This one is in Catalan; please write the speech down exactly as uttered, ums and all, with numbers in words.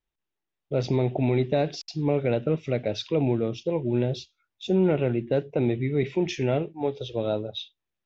Les mancomunitats, malgrat el fracàs clamorós d'algunes, són una realitat també viva i funcional moltes vegades.